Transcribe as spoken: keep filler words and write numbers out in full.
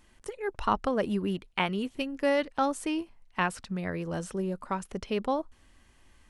"Doesn't your papa let you eat anything good, Elsie?" asked Mary Leslie across the table.